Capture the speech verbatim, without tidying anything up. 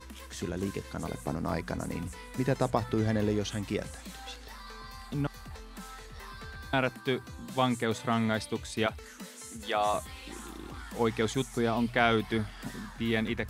syksyllä liikekannallepanon aikana, niin mitä tapahtui hänelle, jos hän kieltäytyi sitä? No, määrätty vankeusrangaistuksia ja oikeusjuttuja on käyty. Tiedän itse